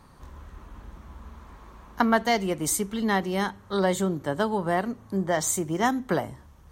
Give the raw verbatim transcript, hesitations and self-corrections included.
En matèria disciplinària, la Junta de Govern decidirà en ple.